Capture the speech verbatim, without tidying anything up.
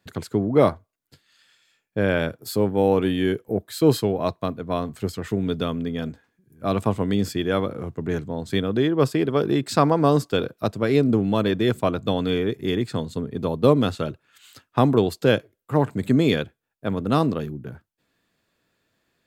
Karlskoga eh, så var det ju också så att man, det var en frustration med dömningen. I alla fall från min sida. Jag höll på att bli helt vansinnig. Och det är bara att se, det var det gick samma mönster. Att det var en domare i det fallet, Daniel Eriksson, som idag dömer S H L. Han blåste klart mycket mer än vad den andra gjorde.